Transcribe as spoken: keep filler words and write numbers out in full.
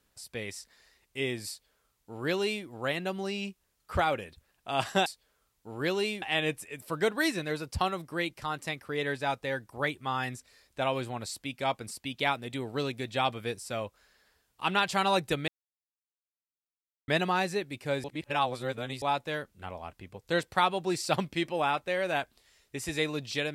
space is really randomly crowded. Uh, really, and it's it, for good reason. There's a ton of great content creators out there, great minds that always want to speak up and speak out, and they do a really good job of it. So I'm not trying to like diminish. minimize it because out there, not a lot of people. There's probably some people out there that this is a legitimate